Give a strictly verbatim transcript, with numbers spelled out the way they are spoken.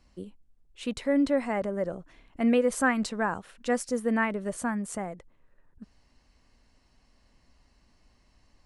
She turned her head a little, and made a sign to Ralph, just as the Knight of the Sun said,